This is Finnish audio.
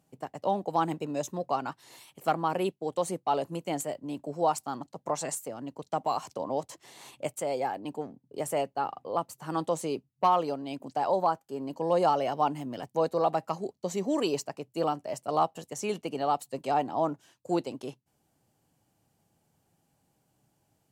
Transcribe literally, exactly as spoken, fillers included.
että onko vanhempi myös mukana. Että varmaan riippuu tosi paljon, että miten se niin kuin huostaanottoprosessi on niin kuin tapahtunut. Että se, ja, niin kuin, ja se, että lapsethan on tosi paljon niin kuin, tai ovatkin niin kuin lojaalia vanhemmille. Että voi tulla vaikka hu, tosi hurjistakin tilanteista lapset ja siltikin ne lapsetkin aina on kuitenkin